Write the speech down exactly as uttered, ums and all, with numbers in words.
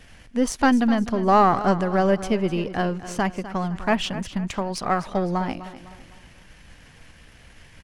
This fundamental law of the relativity of psychical impressions controls our whole life.